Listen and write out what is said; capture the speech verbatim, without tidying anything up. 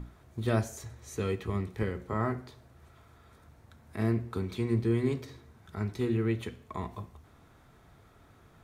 just so it won't tear apart, and continue doing it until you reach uh,